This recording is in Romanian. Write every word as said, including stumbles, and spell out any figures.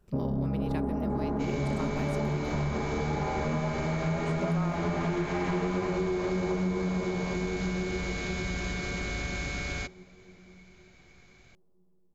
Omenirea avem nevoie de ceva în care să putem.